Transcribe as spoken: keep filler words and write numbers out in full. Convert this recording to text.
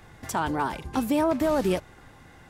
On ride. Availability at